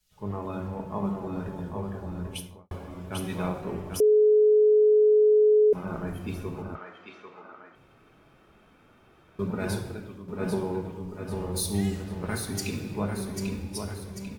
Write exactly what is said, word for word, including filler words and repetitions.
Konalého Alegolérie, Alegolérie, kandidátov aj v týchto bodách. Dobré sú preto dobré, bolo dobré, bolo sú prakticky, prakticky, prakticky.